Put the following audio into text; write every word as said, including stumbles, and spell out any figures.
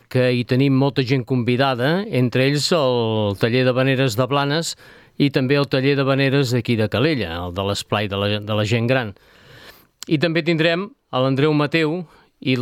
que hi tenim molta gent convidada, entre ells el taller d'havaneres de Blanes i també el taller d'havaneres d'aquí de Calella, el de l'esplai de la, de la gent gran. I també tindrem a l'Andreu Mateu